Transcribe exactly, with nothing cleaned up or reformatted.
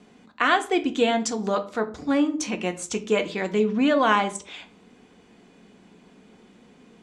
As they began to look for plane tickets to get here, they realized